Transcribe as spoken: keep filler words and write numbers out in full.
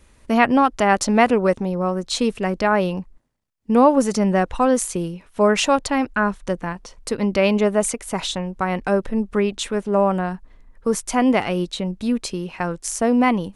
They had not dared to meddle with me while the chief lay dying, nor was it in their policy, for a short time after that, to endanger their succession by an open breach with Lorna, whose tender age and beauty held so many